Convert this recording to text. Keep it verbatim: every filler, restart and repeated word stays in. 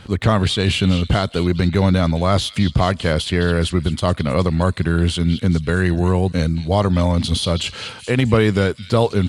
the conversation and the path that we've been going down the last few podcasts here, as we've been talking to other marketers in, in the berry world and watermelons and such. Anybody that dealt in